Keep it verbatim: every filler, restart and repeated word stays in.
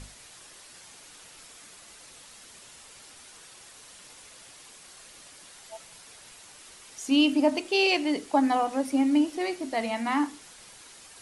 Sí, fíjate que de- cuando recién me hice vegetariana,